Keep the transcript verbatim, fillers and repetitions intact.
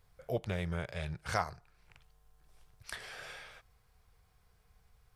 opnemen en gaan.